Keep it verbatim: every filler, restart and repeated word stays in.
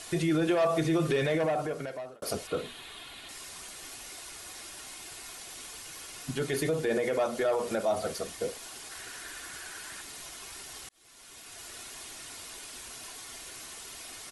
चीज है जो आप किसी को देने के बाद भी अपने पास रख सकते हो, जो किसी को देने के बाद भी आप अपने पास रख सकते हो।